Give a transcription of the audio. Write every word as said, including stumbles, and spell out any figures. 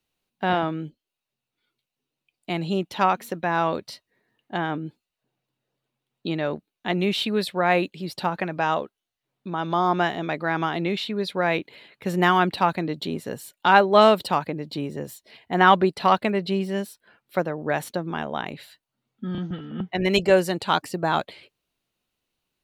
Um, and he talks about, um, you know, I knew she was right. He's talking about my mama and my grandma. I knew she was right because now I'm talking to Jesus. I love talking to Jesus, and I'll be talking to Jesus for the rest of my life. Mm-hmm. And then he goes and talks about